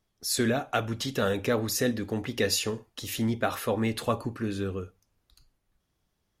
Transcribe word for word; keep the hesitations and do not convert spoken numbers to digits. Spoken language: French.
Cela aboutit à un carrousel de complications qui finit par former trois couples heureux.